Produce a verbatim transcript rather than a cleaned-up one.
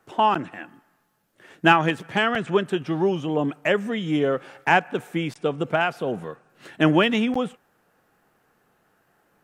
pawn him. Now his parents went to Jerusalem every year at the feast of the Passover. And when he was